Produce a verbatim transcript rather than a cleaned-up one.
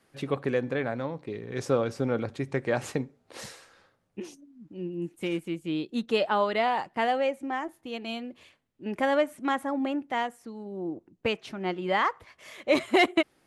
chicos que le entrenan, ¿no? Que eso es uno de los chistes que hacen. Mm, sí, sí, sí. Y que ahora cada vez más tienen, mm, cada vez más aumenta su pechonalidad.